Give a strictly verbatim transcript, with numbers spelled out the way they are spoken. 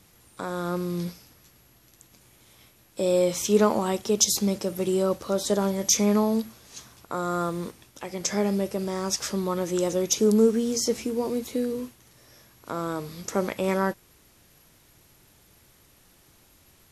Um, if you don't like it, just make a video, post it on your channel. Um, I can try to make a mask from one of the other two movies if you want me to. Um, from Anarchy.